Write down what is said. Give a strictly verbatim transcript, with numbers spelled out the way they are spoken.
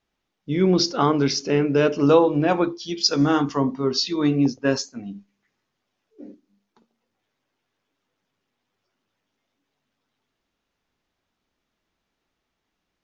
You must understand that law never keeps a man from pursuing his destiny.